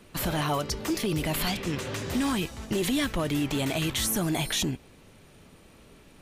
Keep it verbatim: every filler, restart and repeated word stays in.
Straffere Haut und weniger Falten. Neu, Nivea Body D and H Zone Action.